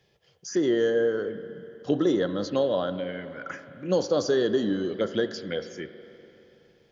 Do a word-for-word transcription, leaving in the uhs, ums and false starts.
se problemen snarare än... Någonstans är det ju reflexmässigt